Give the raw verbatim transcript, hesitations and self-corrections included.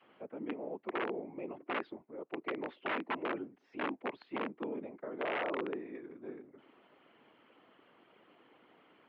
también otro menos peso, ¿verdad? Porque no soy como el cien por ciento el encargado de, de,